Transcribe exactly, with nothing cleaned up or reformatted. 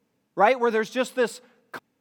right? Where there's just this